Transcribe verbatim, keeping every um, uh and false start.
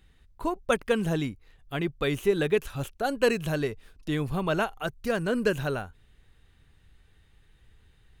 खूप पटकन झाली आणि पैसे लगेच हस्तांतरित झाले तेव्हा मला अत्यानंद झाला.